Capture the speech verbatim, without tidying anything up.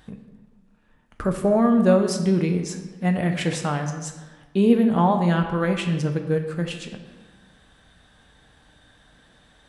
Perform those duties and exercises, even all the operations of a good Christian.